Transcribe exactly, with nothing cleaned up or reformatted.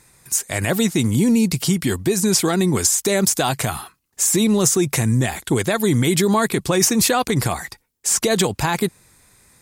and everything you need to keep your business running with Stamps dot com. Seamlessly connect with every major marketplace and shopping cart. Schedule package...